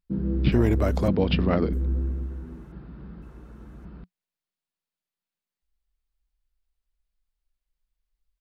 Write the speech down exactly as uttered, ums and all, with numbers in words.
Curated by Club Ultraviolet.